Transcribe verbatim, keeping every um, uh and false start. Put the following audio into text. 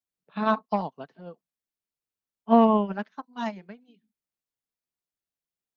ภาพออกแล้วเธอ เออ แล้วทำไมไม่มี